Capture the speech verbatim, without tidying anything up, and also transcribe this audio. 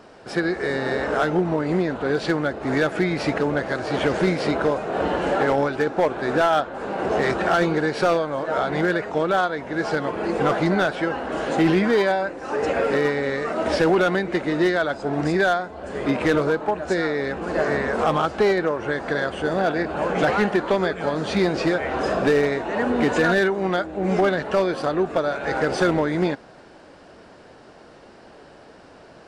Hacer eh, algún movimiento, ya sea una actividad física, un ejercicio físico eh, o el deporte. Ya eh, ha ingresado no, a nivel escolar, ingresa en los, en los gimnasios, y la idea eh, seguramente que llega a la comunidad y que los deportes eh, amateros, recreacionales, la gente tome conciencia de que tener una, un buen estado de salud para ejercer movimiento.